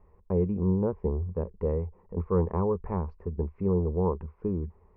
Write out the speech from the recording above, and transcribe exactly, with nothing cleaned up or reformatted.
I had eaten nothing that day, and for an hour past had been feeling the want of food.